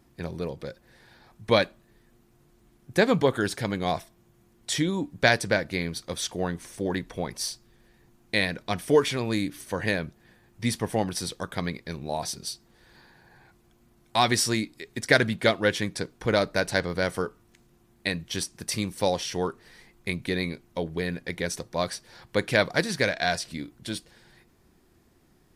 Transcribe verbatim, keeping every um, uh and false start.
in a little bit. But Devin Booker is coming off two back-to-back games of scoring forty points. And unfortunately for him, these performances are coming in losses. Obviously, it's got to be gut-wrenching to put out that type of effort and just the team falls short in getting a win against the Bucks. But Kev, I just got to ask you, just